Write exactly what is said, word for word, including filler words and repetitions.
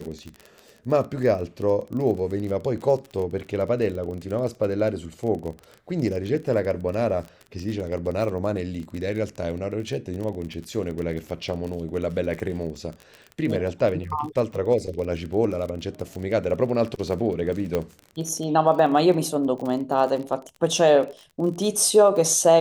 così. Ma più che altro l'uovo veniva poi cotto perché la padella continuava a spadellare sul fuoco. Quindi la ricetta della carbonara, che si dice la carbonara romana è liquida, in realtà è una ricetta di nuova concezione, quella che facciamo noi, quella bella cremosa. Prima in realtà veniva tutt'altra cosa con la cipolla, la pancetta affumicata, era proprio un altro sapore, capito? Sì, sì, no, vabbè, ma io mi sono documentata, infatti. Poi c'è un tizio che segue